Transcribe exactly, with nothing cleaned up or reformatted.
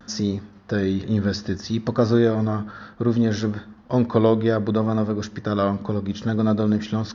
tej inwestycji. Pokazuje ona również, że onkologia, budowa nowego szpitala onkologicznego na Dolnym Śląsku